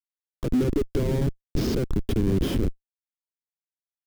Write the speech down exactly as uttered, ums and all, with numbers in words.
Another dog secretary ship.